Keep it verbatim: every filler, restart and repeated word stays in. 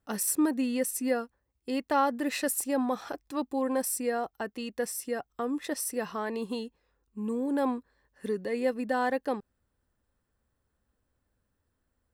अस्मदीयस्य एतादृशस्य महत्त्वपूर्णस्य अतीतस्य अंशस्य हानिः नूनं हृदयविदारकम्।